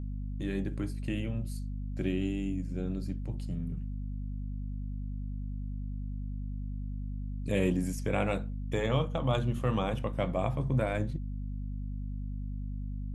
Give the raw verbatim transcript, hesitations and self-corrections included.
E aí depois fiquei uns três anos e pouquinho. É, eles esperaram até eu acabar de me formar, tipo, acabar a faculdade.